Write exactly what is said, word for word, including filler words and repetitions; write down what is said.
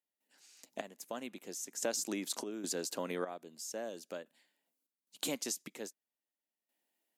And it's funny because success leaves clues, as Tony Robbins says, but you can't just because